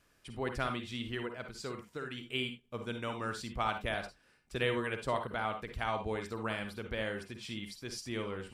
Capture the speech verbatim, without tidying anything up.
It's your boy Tommy G here with episode thirty-eight of the No Mercy podcast. Today we're going to talk about the Cowboys, the Rams, the Bears, the Chiefs, the Steelers.